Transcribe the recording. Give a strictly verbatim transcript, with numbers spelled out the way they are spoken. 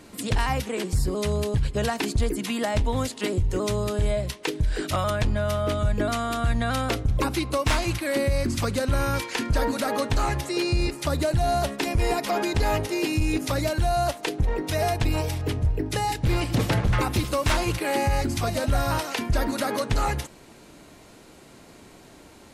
See, I grace, oh, your life is straight to be like bone straight, oh, yeah. Oh, no, no, no. I feel to migrate for your love. Jaguda go thirty for your love. Maybe I can be dirty for your love. Baby, baby. I feel to migrate for your love. Jaguda go thirty.